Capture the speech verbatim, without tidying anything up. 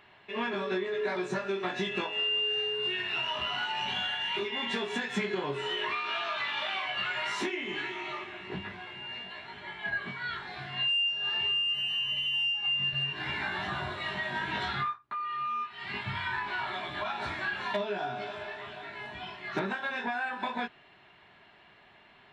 donde viene cabezando el machito. Y muchos éxitos. Sí. Hola. Tratando de cuadrar un poco el